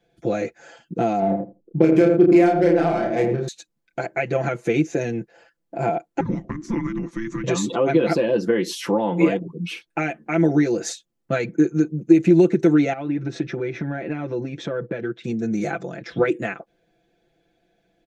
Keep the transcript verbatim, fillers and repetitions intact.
play. Uh, but just with the Avs right now, I, I just I, I don't have faith in. Uh, it's not I don't have faith. I just I was going to say that's very strong yeah, language. I, I'm a realist. Like the, the, if you look at the reality of the situation right now, the Leafs are a better team than the Avalanche right now.